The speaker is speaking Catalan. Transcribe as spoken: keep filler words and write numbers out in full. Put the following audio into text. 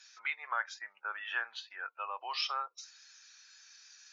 Termini màxim de vigència de la bossa